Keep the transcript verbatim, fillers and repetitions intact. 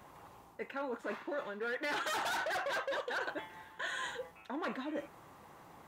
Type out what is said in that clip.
It kind of looks like Portland right now. Oh my god, it,